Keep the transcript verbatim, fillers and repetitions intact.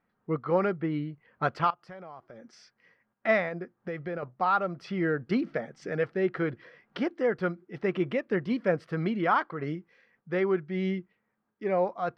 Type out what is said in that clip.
were going to be a top ten offense, and they've been a bottom tier defense. And if they could get their to if they could get their defense to mediocrity, they would be, you know, a